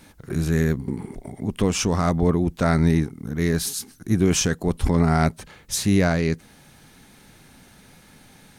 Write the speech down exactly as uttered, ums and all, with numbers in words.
azért, utolsó háború utáni részt, idősek otthonát, C I A-t.